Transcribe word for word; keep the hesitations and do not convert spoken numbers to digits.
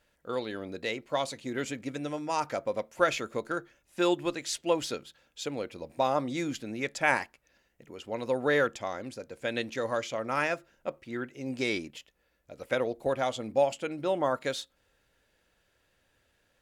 Earlier in the day, prosecutors had given them a mock-up of a pressure cooker filled with explosives, similar to the bomb used in the attack. It was one of the rare times that defendant Dzhokhar Tsarnaev appeared engaged. At the federal courthouse in Boston, Bill Marcus,